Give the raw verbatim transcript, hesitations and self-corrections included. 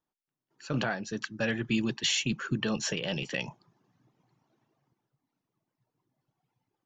Sometimes it's better to be with the sheep who don't say anything.